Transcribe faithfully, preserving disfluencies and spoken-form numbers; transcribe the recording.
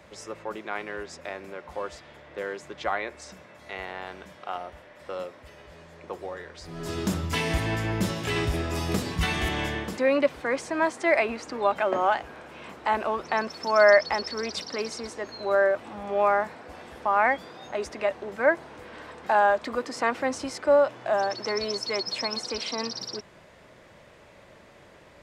There's the forty-niners, and of course there's the Giants and uh, the the Warriors. During the first semester, I used to walk a lot, and and for and to reach places that were more far, I used to get Uber. Uh, to go to San Francisco, uh, there is the train station.